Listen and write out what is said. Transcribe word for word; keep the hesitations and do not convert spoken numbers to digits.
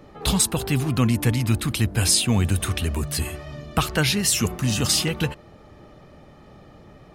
Transportez-vous dans l'Italie de toutes les passions et de toutes les beautés. Partagez sur plusieurs siècles